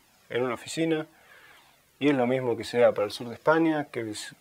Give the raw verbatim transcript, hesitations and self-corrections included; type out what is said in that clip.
en una oficina, y es lo mismo que sea para el sur de España, que